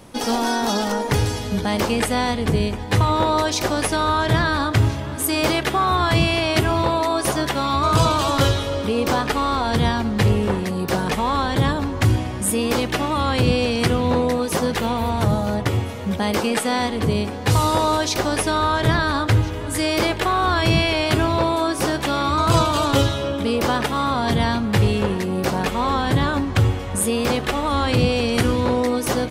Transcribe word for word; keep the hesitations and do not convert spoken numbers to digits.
برگ زرد آشکارم زیر پای روزگار، بی بهارم بی بهارم زیر پای روزگار. برگ زرد آشکارم زیر پای روزگار، بی بهارم بی بهارم زیر پای روزگار.